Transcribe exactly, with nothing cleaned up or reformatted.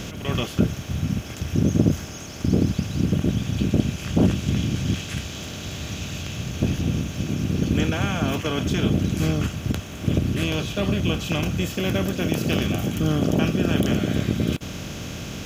broad আছে నిన్న ఒకరు వచ్చారు ఈ వచ్చినప్పుడు ఇట్లా వచ్చినాము తీసుకెళ్ళేటప్పుడు ఇట్లా తీసుకెళ్ళినా కన్ఫ్యూజ్ అయిపోయినా